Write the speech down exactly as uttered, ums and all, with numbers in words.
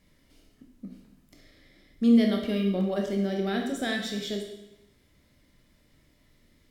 mindennapjaimban volt egy nagy változás, és ez